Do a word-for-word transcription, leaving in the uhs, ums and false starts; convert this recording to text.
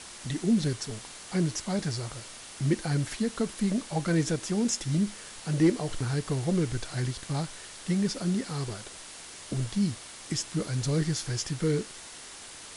Die Umsetzung, eine zweite Sache, mit einem vierköpfigen Organisationsteam, an dem auch eine Heike Rommel beteiligt war, ging es an die Arbeit. Und die ist für ein solches Festival